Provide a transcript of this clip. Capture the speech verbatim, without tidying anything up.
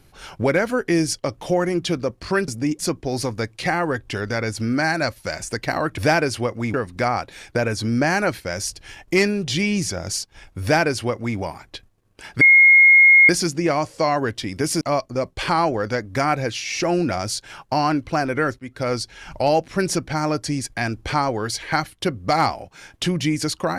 Whatever is according to the principles of the character that is manifest, the character, that is what we hear of God, that is manifest in Jesus, that is what we want. This is the authority, this is uh, the power that God has shown us on planet Earth, because all principalities and powers have to bow to Jesus Christ.